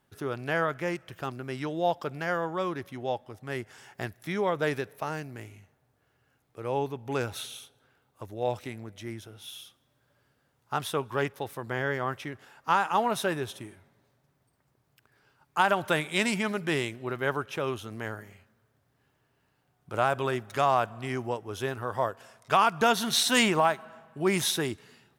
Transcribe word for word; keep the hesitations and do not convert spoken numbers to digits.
through a narrow gate to come to me. You'll walk a narrow road if you walk with me, and few are they that find me. But oh, the bliss of walking with Jesus. I'm so grateful for Mary, aren't you? I, I want to say this to you. I don't think any human being would have ever chosen Mary. But I believe God knew what was in her heart. God doesn't see like we see.